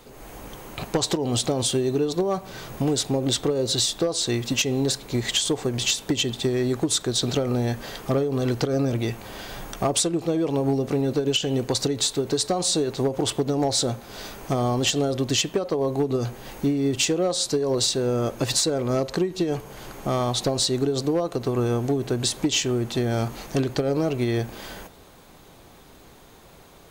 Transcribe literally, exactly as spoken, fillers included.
построенную станцию ЕГРС-два, мы смогли справиться с ситуацией и в течение нескольких часов обеспечить Якутское центральное районное электроэнергией. Абсолютно верно было принято решение по строительству этой станции. Этот вопрос поднимался а, начиная с две тысячи пятого года. И вчера состоялось а, официальное открытие а, станции ЕГРС-два, которая будет обеспечивать а, электроэнергией